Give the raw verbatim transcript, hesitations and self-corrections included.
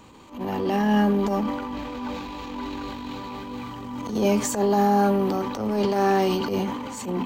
Inhalando y exhalando todo el aire, sintiendo